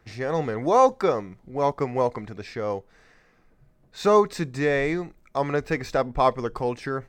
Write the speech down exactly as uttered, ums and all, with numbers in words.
Gentlemen, welcome, welcome, welcome to the show. So today, I'm going to take a stab at popular culture.